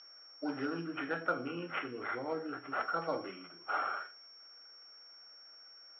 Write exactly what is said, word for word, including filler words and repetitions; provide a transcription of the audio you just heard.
olhando diretamente nos olhos dos cavaleiros.